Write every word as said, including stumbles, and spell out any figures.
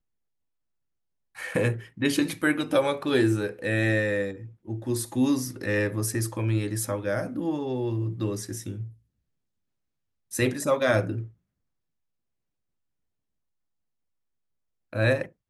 Deixa eu te perguntar uma coisa. É, o cuscuz, é, vocês comem ele salgado ou doce assim? Sempre salgado. É?